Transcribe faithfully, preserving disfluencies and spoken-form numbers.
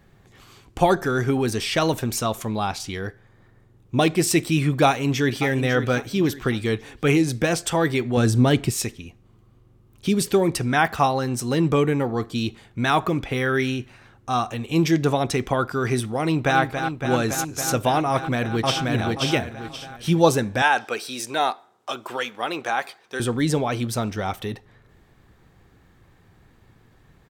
Parker, who was a shell of himself from last year. Mike Gesicki, who got injured here and there, but he was pretty good. But his best target was Mike Gesicki. He was throwing to Mack Hollins, Lynn Bowden, a rookie, Malcolm Perry, uh, an injured Devontae Parker. His running back was Savon Ahmed, which, you know, again, he wasn't bad, but he's not a great running back. There's a reason why he was undrafted.